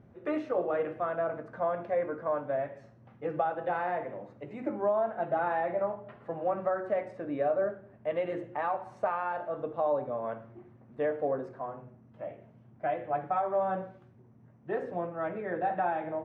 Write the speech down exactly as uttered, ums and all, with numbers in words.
The official way to find out if it's concave or convex is by the diagonals. If you can run a diagonal from one vertex to the other and it is outside of the polygon, therefore it is concave. Okay, like if I run this one right here, that diagonal